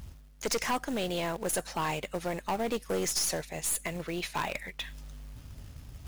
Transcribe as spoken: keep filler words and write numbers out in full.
The decalcomania was applied over an already glazed surface and re-fired.